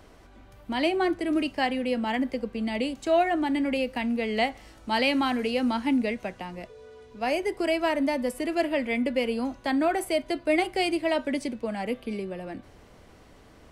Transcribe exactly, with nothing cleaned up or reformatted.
மலையமான் திருமுடிக்காரியுடைய மரணத்துக்கு பின்னாடி சோழ மன்னனுடைய கண்கள்ல மலையமானுடைய மகன்கள் பட்டாங்க. வயது குறைவா இருந்த அந்த சிறுவர்கள் ரெண்டு பேரையும் தன்னோட சேர்த்து பிணை கைதிகளா பிடிச்சிட்டு போனாரு கிள்ளிவளவன்.